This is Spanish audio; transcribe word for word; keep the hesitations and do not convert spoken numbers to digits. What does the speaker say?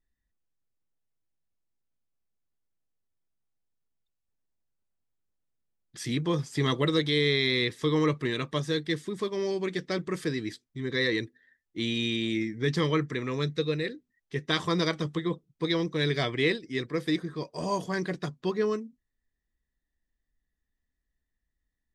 Sí, pues sí me acuerdo que fue como los primeros paseos que fui, fue como porque estaba el profe Divis y me caía bien. Y de hecho me acuerdo el primer momento con él, que estaba jugando cartas Poké- Pokémon con el Gabriel y el profe dijo, dijo, oh, juegan cartas Pokémon.